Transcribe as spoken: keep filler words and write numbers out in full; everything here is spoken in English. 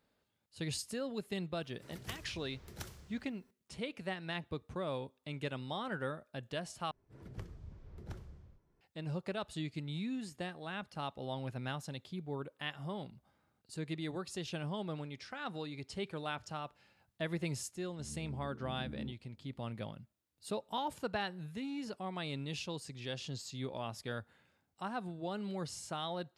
So you're still within budget. And actually, you can take that MacBook Pro and get a monitor, a desktop, and hook it up so you can use that laptop along with a mouse and a keyboard at home. So it could be a workstation at home, and when you travel, you could take your laptop, everything's still in the same hard drive, and you can keep on going. So off the bat, these are my initial suggestions to you, Oscar. I have one more solid